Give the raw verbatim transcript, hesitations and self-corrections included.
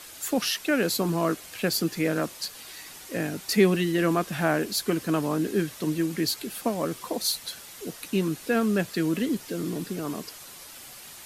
forskare som har presenterat eh, teorier om att det här skulle kunna vara en utomjordisk farkost och inte en meteorit eller någonting annat.